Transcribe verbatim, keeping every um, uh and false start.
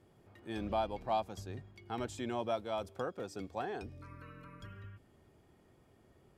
in Bible prophecy? How much do you know about God's purpose and plan?